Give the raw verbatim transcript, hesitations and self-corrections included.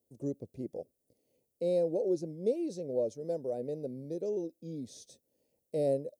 group of people. And what was amazing was, remember, I'm in the Middle East, and